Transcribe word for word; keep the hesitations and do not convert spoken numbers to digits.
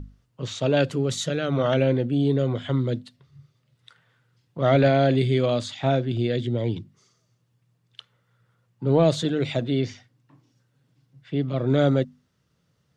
والصلاة والسلام على نبينا محمد وعلى آله وأصحابه أجمعين. نواصل الحديث في برنامج